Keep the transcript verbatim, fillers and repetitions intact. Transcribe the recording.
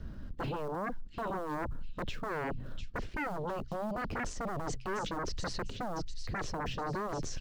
Taylor, Hillel, Detroit, were fairly all were considered as agents to secure consumption goods.